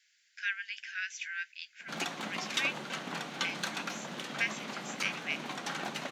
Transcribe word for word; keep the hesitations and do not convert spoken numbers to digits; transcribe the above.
Currently, cars drive in from the Victoria Street and drops passengers anywhere.